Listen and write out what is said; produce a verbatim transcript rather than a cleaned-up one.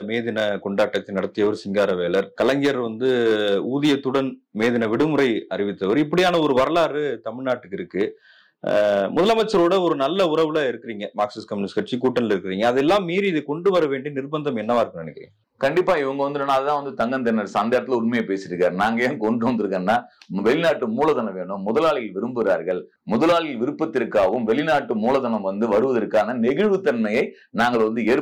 மே தின கொண்டாட்டத்தை நடத்தியவர் சிங்காரவேலர். கலைஞர் வந்து ஊதியத்துடன் மே தின விடுமுறை அறிவித்தவர். இப்படியான ஒரு வரலாறு தமிழ்நாட்டுக்கு இருக்கு. முதலமைச்சரோட ஒரு நல்ல உறவுல இருக்கிறீங்க, மார்க்சிஸ்ட் கம்யூனிஸ்ட் கட்சி கூட்டணியில் இருக்கிறீங்க. அதெல்லாம் மீறி இதை கொண்டு வர வேண்டிய நிர்பந்தம் என்னவா இருக்குன்னு நினைக்கிறேன்? கண்டிப்பா இவங்க வந்து அதுதான் வந்து தங்கம் தென்னரசு அந்த இடத்துல உண்மையை பேசியிருக்காரு. நாங்க ஏன் கொண்டு வந்திருக்கோம்னா, வெளிநாட்டு மூலதனம் வேணும், முதலாளிகள் விரும்புகிறார்கள், முதலாளிகள் விருப்பத்திற்காகவும் வெளிநாட்டு மூலதனம் வந்து வருவதற்கான நெகிழ்வுத்தன்மையை நாங்கள் வந்து